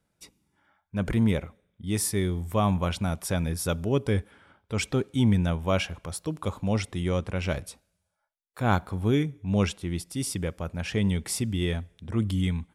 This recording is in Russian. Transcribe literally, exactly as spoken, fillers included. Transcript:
Например, если вам важна ценность заботы, то что именно в ваших поступках может ее отражать? Как вы можете вести себя по отношению к себе, другим,